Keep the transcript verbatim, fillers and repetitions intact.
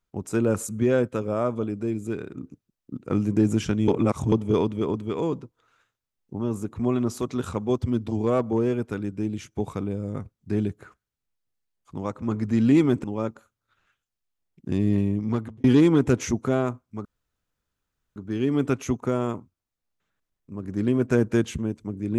רוצה להשביע את הרעב על ידי זה, על ידי זה שאני הולך עוד ועוד ועוד ועוד. הוא אומר, זה כמו לנסות לכבות מדורה בוערת על ידי לשפוך עליה דלק. אנחנו רק מגדילים, אנחנו רק אה, מגבירים את התשוקה, מגבירים את התשוקה, מגדילים את ה-attachment, מגדילים